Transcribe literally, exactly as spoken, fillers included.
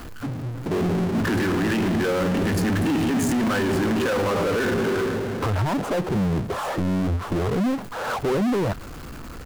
Because you're reading, uh, you can see, you can see my Zoom chat a lot better. Perhaps I can see your, well, in the